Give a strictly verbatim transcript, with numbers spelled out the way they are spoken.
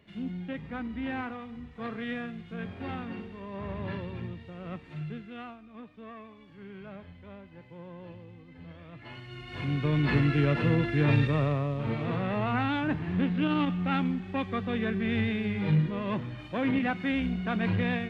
Te cambiaron corriente fangosa, ya no son la calle cosa donde un día supe andar. Yo tampoco soy el mismo, hoy ni la pinta me queda.